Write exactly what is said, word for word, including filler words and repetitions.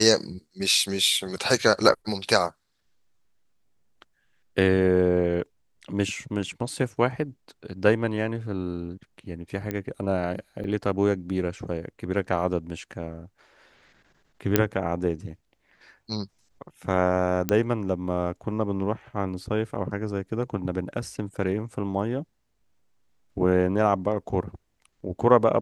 هي مش مش مضحكة، لا ممتعة. آه، مش مش مصيف واحد دايما، يعني في ال... يعني في حاجة ك- أنا عائلة أبويا كبيرة شوية، كبيرة كعدد مش ك كبيرة كأعداد يعني. مم. فدايما لما كنا بنروح نصيف أو حاجة زي كده كنا بنقسم فريقين في المية ونلعب بقى كورة. وكورة بقى